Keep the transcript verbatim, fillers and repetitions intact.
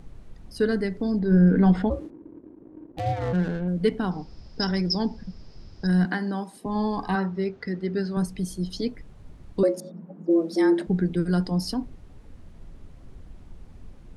Cela dépend de l'enfant, euh, des parents. Par exemple, euh, un enfant avec des besoins spécifiques, autisme ou bien un trouble de l'attention,